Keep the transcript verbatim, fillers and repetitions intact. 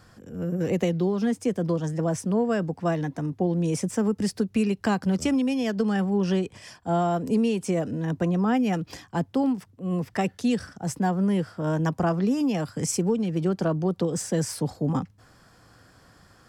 этой должности. Эта должность для вас новая, буквально там полмесяца вы приступили. Как? Но тем не менее, я думаю, вы уже э, имеете понимание о том, в, в каких основных направлениях сегодня ведет работу СЭС Сухума.